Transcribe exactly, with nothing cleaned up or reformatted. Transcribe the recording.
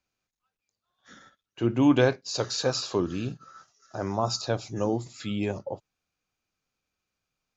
To do that successfully, I must have no fear of